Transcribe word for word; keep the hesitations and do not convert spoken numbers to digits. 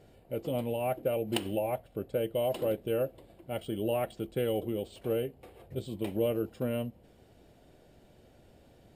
It's unlocked. That'll be locked for takeoff right there. Actually locks the tail wheel straight. This is the rudder trim.